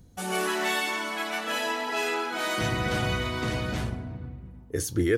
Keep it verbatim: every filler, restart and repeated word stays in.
S B